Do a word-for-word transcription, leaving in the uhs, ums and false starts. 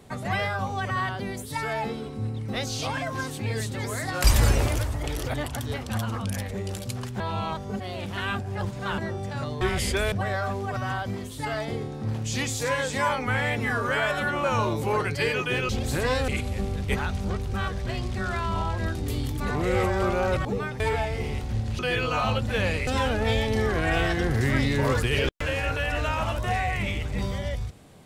Well, what I do say, and she was Mistress He said, well, what I do say. She says, young man, you're rather low for the diddle diddle. I put my finger on her knee. Well, what I do say. Little holiday. You're rather